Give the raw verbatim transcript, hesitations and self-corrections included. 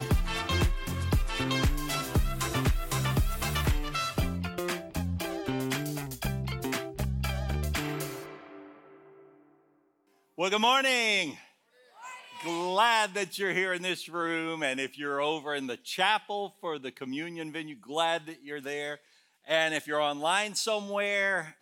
Well, good morning. Glad that you're here in this room. And if you're over in the chapel for the communion venue, glad that you're there. And if you're online somewhere,